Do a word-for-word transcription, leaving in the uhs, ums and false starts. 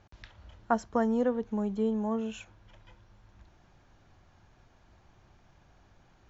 а спланировать мой день можешь